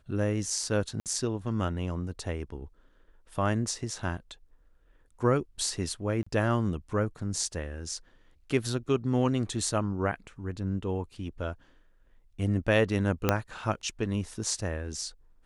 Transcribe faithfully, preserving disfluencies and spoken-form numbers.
lays certain silver money on the table, finds his hat, gropes his way down the broken stairs, gives a good morning to some rat-ridden doorkeeper, in bed in a black hutch beneath the stairs,